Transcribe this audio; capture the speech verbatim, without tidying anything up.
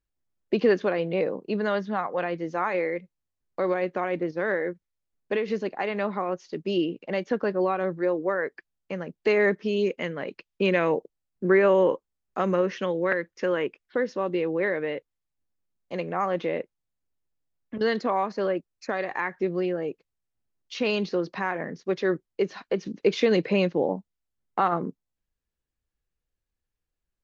because it's what I knew, even though it's not what I desired or what I thought I deserved. But it was just like I didn't know how else to be. And I took like a lot of real work and like therapy and like, you know, real emotional work to like, first of all, be aware of it and acknowledge it. But then to also like try to actively like change those patterns, which are it's it's extremely painful. Um